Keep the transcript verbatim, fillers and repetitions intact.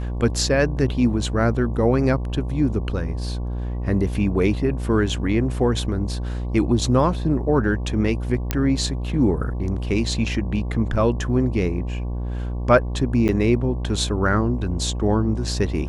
but said that he was rather going up to view the place, and if he waited for his reinforcements, it was not in order to make victory secure in case he should be compelled to engage, but to be enabled to surround and storm the city.